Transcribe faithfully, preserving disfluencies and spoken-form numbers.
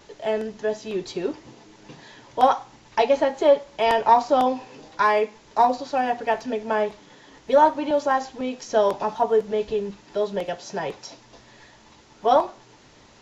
and the rest of you too. Well, I guess that's it. And also, I also sorry I forgot to make my vlog videos last week, so I'll probably be making those makeups tonight. Well,